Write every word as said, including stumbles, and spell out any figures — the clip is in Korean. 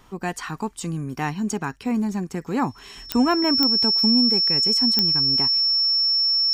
가 작업 중입니다. 현재 막혀 있는 상태고요. 종합 램프부터 국민대까지 천천히 갑니다.